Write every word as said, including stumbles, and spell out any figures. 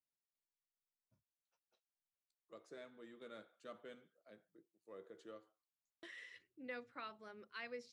Roxanne, were you going to jump in I, before I cut you off? No problem. I was